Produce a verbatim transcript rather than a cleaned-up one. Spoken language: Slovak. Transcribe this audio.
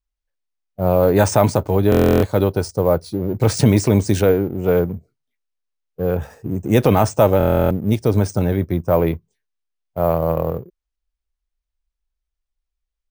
Uh, ja sám sa pôjdem nechať otestovať. Proste myslím si, že, že uh, je to nastavené, nikto sme si to nevypýtali. Uh,